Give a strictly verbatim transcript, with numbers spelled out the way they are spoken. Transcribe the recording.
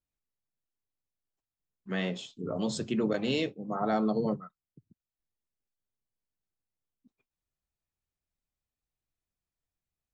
ماشي، يبقى نص كيلو بانيه ومعلقه الا ربع ملح.